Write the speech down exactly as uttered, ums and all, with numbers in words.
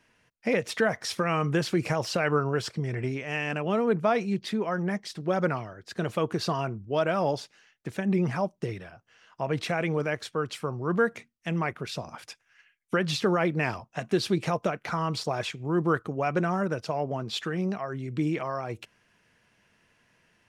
Hey, it's Drex from This Week Health, Cyber, and Risk Community, and I want to invite you to our next webinar. It's going to focus on what else? Defending health data. I'll be chatting with experts from Rubrik and Microsoft. Register right now at thisweekhealth.com slash Rubrik webinar. That's all one string, R U B R I K.